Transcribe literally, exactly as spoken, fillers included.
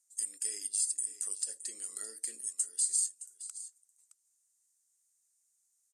engaged in protecting American interests.